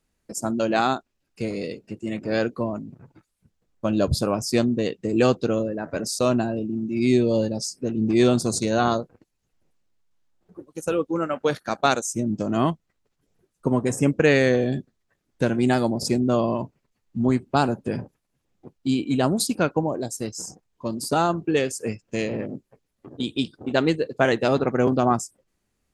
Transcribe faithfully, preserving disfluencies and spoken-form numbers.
empezándola, que, que tiene que ver con, con la observación de, del otro, de la persona, del individuo, de las, del individuo en sociedad. Como que es algo que uno no puede escapar, siento, ¿no? Como que siempre termina como siendo muy parte. Y, y la música, ¿cómo la haces? ¿Con samples? Este, y, y, y también, para, te hago otra pregunta más.